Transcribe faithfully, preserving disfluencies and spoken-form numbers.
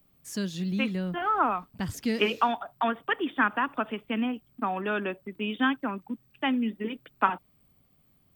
Ça, Julie, c'est là. Ça. Parce que. Et on, on c'est pas des chanteurs professionnels qui sont là, là. C'est des gens qui ont le goût de s'amuser puis de passer